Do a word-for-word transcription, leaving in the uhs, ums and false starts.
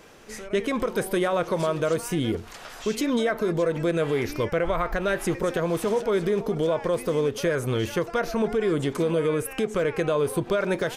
яким протистояла команда Росії. Утім, ніякої боротьби не вийшло. Перевага канадців протягом усього поєдинку була просто величезною. Що в першому періоді кленові листки перекидали суперника